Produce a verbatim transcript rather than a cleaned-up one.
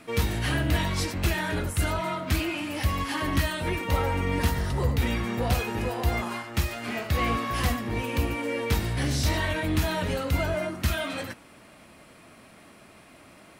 하나 시간 없어 비 하늘이 원 우리 원고 해백한 일 Sharing of your world from the